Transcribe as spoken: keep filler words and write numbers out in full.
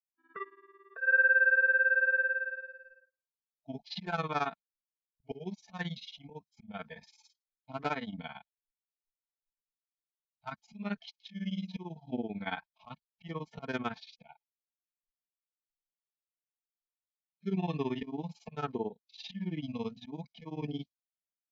こちらは防災下妻です。ただいま、竜巻注意情報が発表されました。雲の様子など周囲の状況に